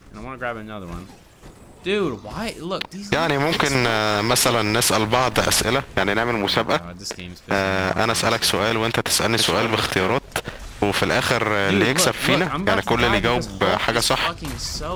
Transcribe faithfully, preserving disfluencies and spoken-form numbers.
And I want to grab another one. Dude, why? Look, these يعني ممكن مثلا نسأل بعض أسئلة، يعني نعمل مسابقة. آه أنا أسألك سؤال وأنت تسألني سؤال باختيارات، وفي الآخر اللي يكسب فينا يعني كل اللي يجاوب حاجة صح